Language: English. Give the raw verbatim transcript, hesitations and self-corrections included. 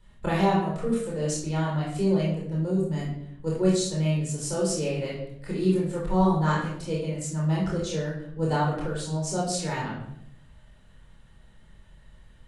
but I have no proof for this beyond my feeling that the movement with which the name is associated could even for Paul not have taken its nomenclature without a personal substratum.